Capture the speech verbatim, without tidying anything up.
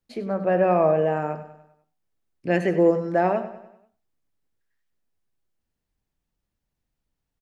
Ultima parola. La seconda.